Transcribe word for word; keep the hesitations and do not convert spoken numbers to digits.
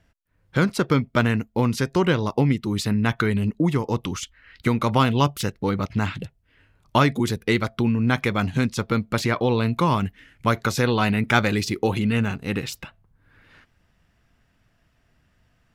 Höntsäpömppänen on se todella omituisen näköinen ujo otus, jonka vain lapset voivat nähdä. Aikuiset eivät tunnu näkevän höntsäpömppäsiä ollenkaan, vaikka sellainen kävelisi ohi nenän edestä.